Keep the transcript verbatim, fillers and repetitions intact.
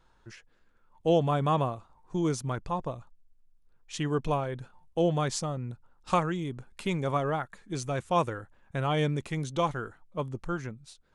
"Oh, my mama, who is my papa?" She replied, "O my son, Harib, king of Iraq, is thy father, and I am the king's daughter of the Persians."